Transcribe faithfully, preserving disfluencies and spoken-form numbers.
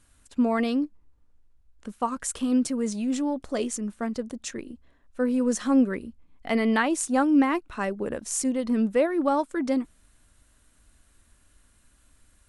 Next morning, the fox came to his usual place in front of the tree, for he was hungry, and a nice young magpie would have suited him very well for dinner.